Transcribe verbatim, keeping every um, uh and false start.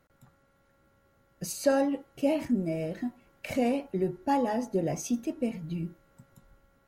Sol Keerner crée le Palace de la Cité perdue.